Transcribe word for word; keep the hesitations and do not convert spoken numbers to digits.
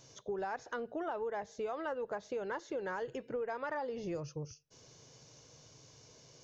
escolars en col·laboració amb l'Educació Nacional i programes religiosos.